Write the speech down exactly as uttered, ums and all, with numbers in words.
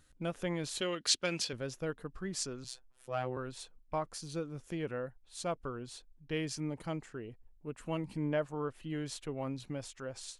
Nothing is so expensive as their caprices, flowers, boxes at the theater, suppers, days in the country, which one can never refuse to one's mistress.